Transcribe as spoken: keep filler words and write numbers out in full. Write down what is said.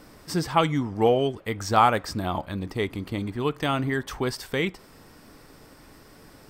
This is how you roll exotics now in the Taken King. If you look down here, Twist Fate.